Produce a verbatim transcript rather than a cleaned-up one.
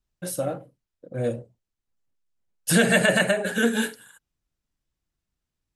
Sabe? É.